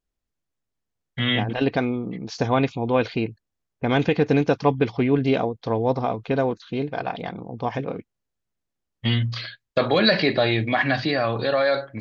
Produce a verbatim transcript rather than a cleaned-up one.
يعني امم. ده اللي كان استهواني في موضوع الخيل. كمان فكرة إن أنت تربي الخيول دي أو تروضها أو كده والخيل، لا يعني الموضوع حلو أوي. امم. طب بقول لك ايه، طيب ما احنا فيها، وايه رايك